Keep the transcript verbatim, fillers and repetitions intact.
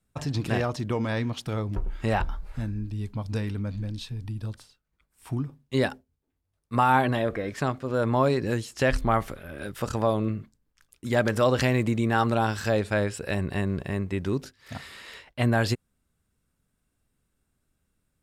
een creatie nee. door mij heen mag stromen. Ja. En die ik mag delen met mensen die dat voelen. Ja. Maar nee, oké, okay, ik snap het uh, mooi dat je het zegt, maar uh, gewoon, jij bent wel degene die die naam eraan gegeven heeft en, en, en dit doet. Ja. En daar zit